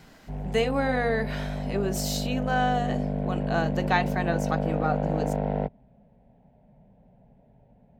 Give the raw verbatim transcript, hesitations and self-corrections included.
They were, it was Sheila, one, uh, the guy friend I was talking about who was